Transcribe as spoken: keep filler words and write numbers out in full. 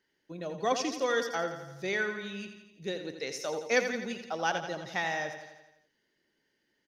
We know grocery stores are very good with this. So every week, a lot of them have